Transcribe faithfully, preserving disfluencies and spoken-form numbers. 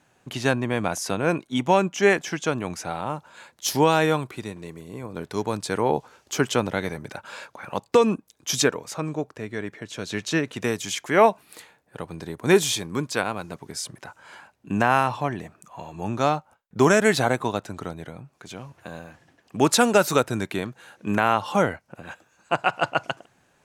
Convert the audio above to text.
기자님의 맞서는 이번 주에 출전 용사 주하영 피디님이 오늘 두 번째로 출전을 하게 됩니다. 과연 어떤 주제로 선곡 대결이 펼쳐질지 기대해 주시고요. 여러분들이 보내주신 문자 만나보겠습니다. 나헐님, 어, 뭔가 노래를 잘할 것 같은 그런 이름, 그죠? 에, 모창 가수 같은 느낌. 나헐.